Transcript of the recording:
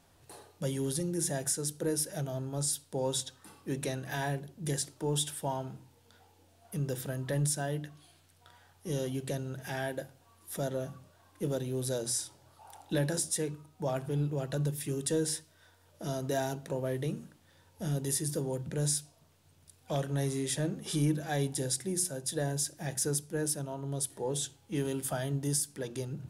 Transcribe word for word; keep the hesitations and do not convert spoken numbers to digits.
By using this Access Press anonymous post, you can add guest post form in the front end side. Uh, you can add for uh, your users. Let us check what will what are the features uh, they are providing. Uh, this is the WordPress organization. Here I justly searched as Access Press anonymous post. You will find this plugin.